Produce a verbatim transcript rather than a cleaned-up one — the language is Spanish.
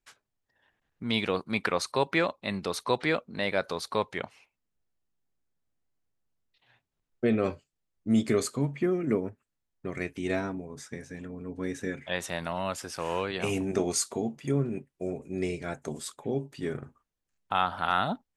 Micro- microscopio, endoscopio, negatoscopio. Bueno, microscopio lo, lo retiramos, ese no, no puede ser. Ese no, ese es obvio. Endoscopio n- o negatoscopio. Ajá.